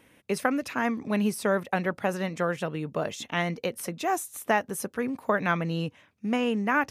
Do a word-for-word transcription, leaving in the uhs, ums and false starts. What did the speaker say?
is from the time when he served under President George W. Bush, and it suggests that the Supreme Court nominee may not